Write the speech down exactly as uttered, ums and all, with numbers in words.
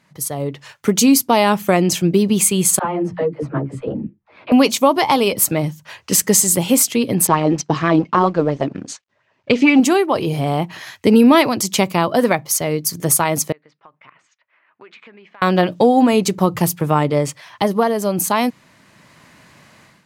episode produced by our friends from B B C Science Focus magazine, in which Robert Elliott-Smith discusses the history and science behind algorithms. If you enjoy what you hear, then you might want to check out other episodes of the Science Focus podcast, which can be found on all major podcast providers, as well as on Science